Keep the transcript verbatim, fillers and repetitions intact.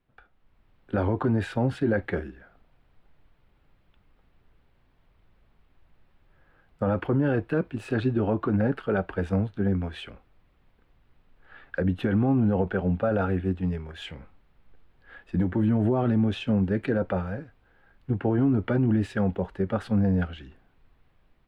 La reconnaissance et l'accueil. Dans la première étape, il s'agit de reconnaître la présence de l'émotion. Habituellement, nous ne repérons pas l'arrivée d'une émotion. Si nous pouvions voir l'émotion dès qu'elle apparaît, nous pourrions ne pas nous laisser emporter par son énergie.